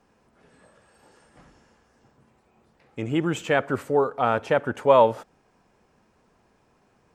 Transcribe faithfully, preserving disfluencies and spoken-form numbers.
In Hebrews chapter four, uh, chapter twelve,